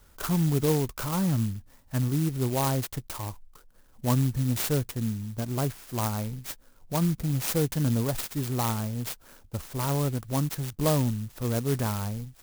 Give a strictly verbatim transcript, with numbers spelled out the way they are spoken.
Come with old Khayyam, and leave the wise to talk. One thing is certain, that life lies. One thing is certain, and the rest is lies. The flower that once has blown forever dies.